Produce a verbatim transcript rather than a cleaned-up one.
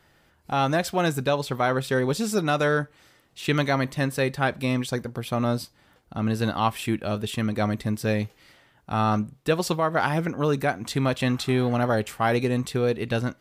Uh, next one is the Devil Survivor series, which is another Shin Megami Tensei type game, just like the Personas. Um, it is an offshoot of the Shin Megami Tensei. Um, Devil Survivor, I haven't really gotten too much into. Whenever I try to get into it, it doesn't